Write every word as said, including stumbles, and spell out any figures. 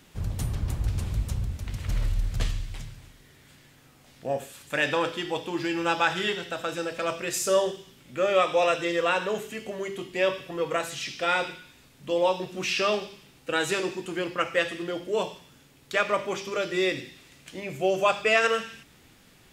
Bom, Fredão aqui botou o joelho na barriga, tá fazendo aquela pressão. Ganho a bola dele lá, não fico muito tempo com o meu braço esticado. Dou logo um puxão, trazendo o cotovelo para perto do meu corpo. Quebro a postura dele, envolvo a perna.